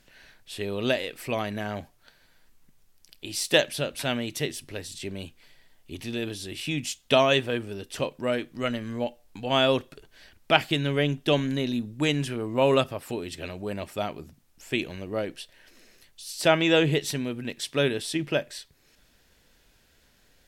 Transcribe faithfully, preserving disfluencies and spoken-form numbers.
So he'll let it fly now. He steps up Sammy, he takes the place of Jimmy. He delivers a huge dive over the top rope, running ro- wild. Back in the ring, Dom nearly wins with a roll-up. I thought he was going to win off that with feet on the ropes. Sammy, though, hits him with an exploder suplex.